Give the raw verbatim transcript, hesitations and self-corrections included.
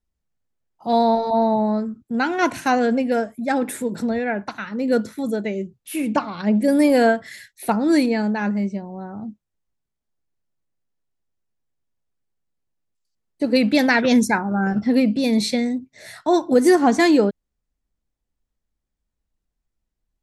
哦，那它的那个要处可能有点儿大，那个兔子得巨大，跟那个房子一样大才行了，就可以变大变小了，它可以变身。哦，我记得好像有